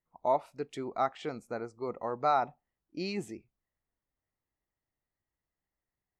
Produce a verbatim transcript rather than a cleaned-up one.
of the two actions, that is good or bad, easy.